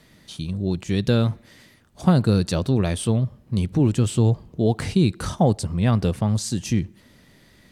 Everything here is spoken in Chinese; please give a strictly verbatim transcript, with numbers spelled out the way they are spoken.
我觉得换个角度来说，你不如就说我可以靠怎么样的方式去